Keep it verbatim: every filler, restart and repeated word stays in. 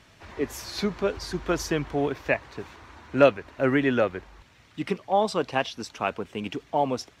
It's super, super simple, effective. Love it. I really love it. You can also attach this tripod thingy to almost